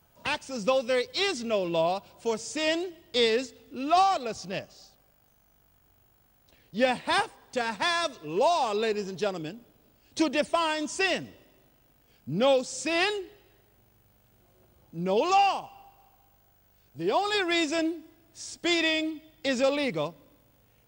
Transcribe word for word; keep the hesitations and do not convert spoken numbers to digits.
acts as though there is no law, for sin is lawlessness. You have to have law, ladies and gentlemen, to define sin. No sin, no law. The only reason speeding is illegal